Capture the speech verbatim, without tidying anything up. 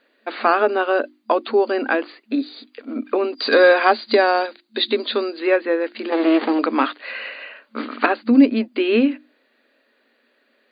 erfahrenere Autorin als ich und äh, hast ja bestimmt schon sehr, sehr, sehr viele Lesungen gemacht. Hast du eine Idee,